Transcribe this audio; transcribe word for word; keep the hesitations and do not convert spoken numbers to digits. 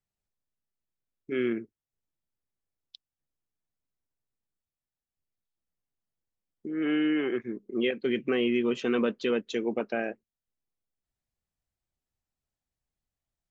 हम्म। हम्म ये तो कितना इजी क्वेश्चन है, बच्चे बच्चे को पता है।